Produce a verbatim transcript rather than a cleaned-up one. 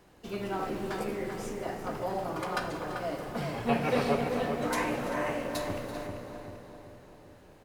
Get it all, even though you're going to see that for ball on top of the head. Right, right.